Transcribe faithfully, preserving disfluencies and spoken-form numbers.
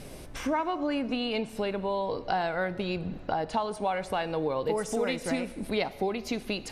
Probably the inflatable uh, or the uh, tallest water slide in the world. Four it's forty-two, stories, right? Yeah, forty-two feet tall.